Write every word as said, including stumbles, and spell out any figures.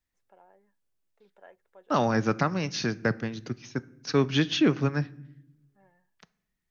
praia. Tem praia que tu pode... Não, exatamente. Depende do que ser seu objetivo, né?